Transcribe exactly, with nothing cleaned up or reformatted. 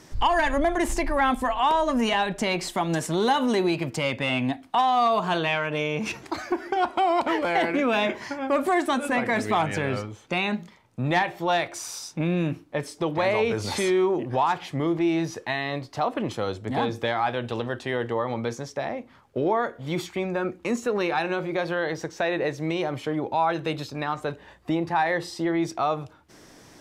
All right, remember to stick around for all of the outtakes from this lovely week of taping. Oh, hilarity. Oh, hilarity. Anyway, but first let's thank our sponsors. Dan? Netflix. Mm. It's the way to watch movies and television shows because yeah. they're either delivered to your door in one business day or you stream them instantly. I don't know if you guys are as excited as me. I'm sure you are. They just announced that the entire series of